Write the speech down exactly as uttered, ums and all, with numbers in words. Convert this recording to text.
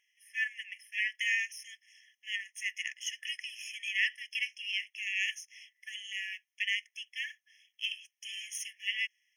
formas más faltas, etcétera. Yo creo que en general cualquier actividad que hagas con la práctica este, se va a